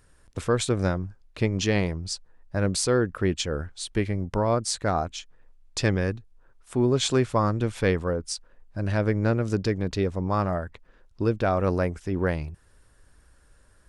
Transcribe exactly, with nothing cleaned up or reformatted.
The first of them, King James, an absurd creature, speaking broad Scotch, timid, foolishly fond of favorites, and having none of the dignity of a monarch, lived out a lengthy reign.